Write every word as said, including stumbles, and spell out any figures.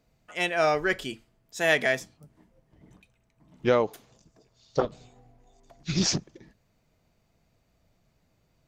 And uh, Ricky, say hi, guys. Yo. What's up?